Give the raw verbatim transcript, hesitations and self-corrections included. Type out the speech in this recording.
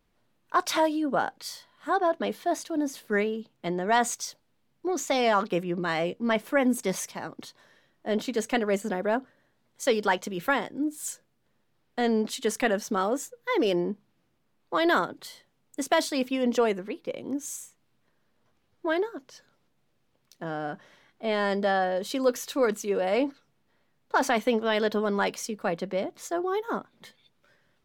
I'll tell you what. How about my first one is free, and the rest, we'll say I'll give you my, my friend's discount. And she just kind of raises an eyebrow. So you'd like to be friends? And she just kind of smiles. I mean, why not? Especially if you enjoy the readings. Why not? Uh, and uh, she looks towards you, eh? Plus, I think my little one likes you quite a bit, so why not?